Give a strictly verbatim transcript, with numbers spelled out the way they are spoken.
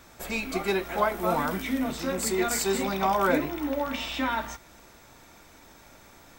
heat to get it quite warm. As you can see, it's sizzling already. More shots.